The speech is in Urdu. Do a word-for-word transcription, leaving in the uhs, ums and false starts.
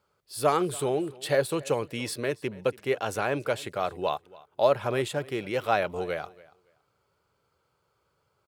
ژانگ ژونگ چھ سو چونتیس میں تبت کے عزائم کا شکار ہوا اور ہمیشہ کے لیے غائب ہو گیا۔